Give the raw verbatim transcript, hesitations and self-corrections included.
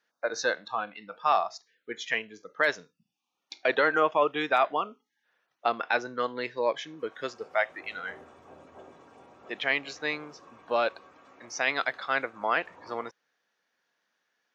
at a certain time in the past, which changes the present. I don't know if I'll do that one um, as a non-lethal option because of the fact that, you know, it changes things, but in saying it, I kind of might, because I want to